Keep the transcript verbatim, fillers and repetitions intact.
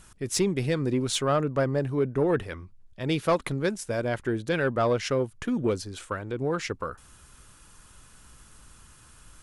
It seemed to him that he was surrounded by men who adored him, and he felt convinced that, after his dinner, Balashov too was his friend and worshipper.